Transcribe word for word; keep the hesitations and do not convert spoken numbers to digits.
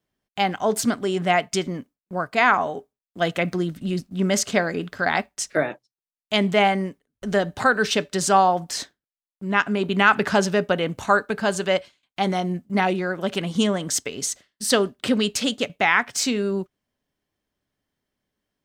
And ultimately that didn't work out. Like, I believe you, you miscarried, correct? Correct. And then the partnership dissolved, not maybe not because of it, but in part because of it. And then now you're like in a healing space. So can we take it back to